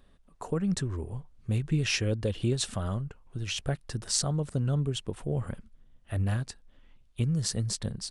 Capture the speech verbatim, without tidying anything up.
according to rule, may be assured that he is found with respect to the sum of the numbers before him, and that, in this instance,